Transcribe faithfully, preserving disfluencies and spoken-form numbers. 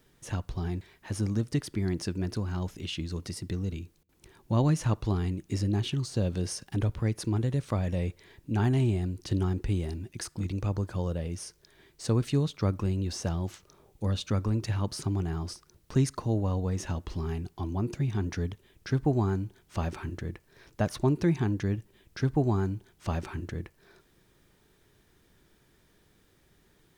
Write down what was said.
Helpline has a lived experience of mental health issues or disability. Wellways Helpline is a national service and operates Monday to Friday, nine a.m. to nine p.m, excluding public holidays. So if you're struggling yourself or are struggling to help someone else, please call Wellways Helpline on one three hundred, one one one, five hundred. That's one three hundred, one one one, five hundred.